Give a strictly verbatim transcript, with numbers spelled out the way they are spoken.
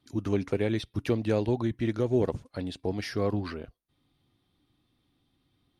удовлетворялись путем диалога и переговоров, а не с помощью оружия.